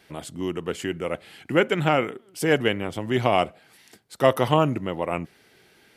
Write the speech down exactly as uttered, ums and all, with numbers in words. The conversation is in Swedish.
Gud och beskyddare. Du vet den här sedvänjan som vi har, skaka hand med varandra.